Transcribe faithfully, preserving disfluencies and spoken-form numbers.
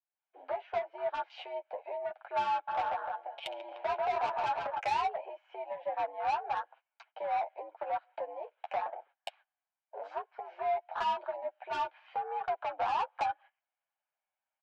de choisir ensuite une plante qui s'adapte à la locale, ici le géranium, qui a une couleur tonique. Vous pouvez prendre une plante semi-répandante